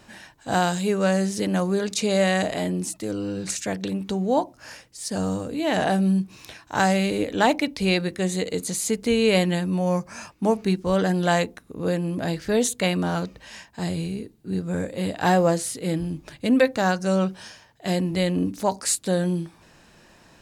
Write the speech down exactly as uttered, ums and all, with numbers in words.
Uh, he was in a wheelchair and still struggling to walk. So yeah, um, I like it here because it's a city and uh, more more people. And like when I first came out, I we were I was in Invercargill and then Foxton.